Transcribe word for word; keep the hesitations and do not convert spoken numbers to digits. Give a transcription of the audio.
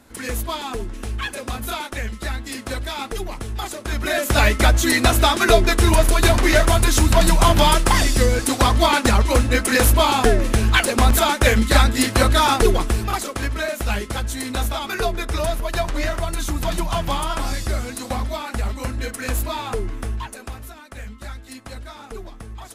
Place ball, and them attack them can't give your card. You want mash up the place like Katrina. Stamp love the clothes for you wear and the shoes for you have on. My girl, you are one that run the place ball, and them attack them can't give your card. You want mash up the place like Katrina. Stamp love the clothes for you wear and the shoes for you have on. My girl, you are one that run the place ball.